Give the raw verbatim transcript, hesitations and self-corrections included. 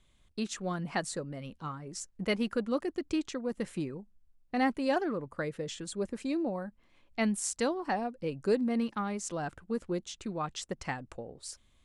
Each one had so many eyes that he could look at the teacher with a few, and at the other little crayfishes with a few more, and still have a good many eyes left with which to watch the tadpoles.